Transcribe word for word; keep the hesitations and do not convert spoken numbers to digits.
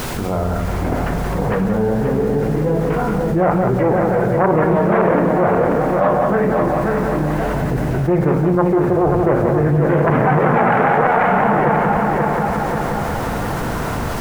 Ja, ik denk dat niemand dit voor ons zegt.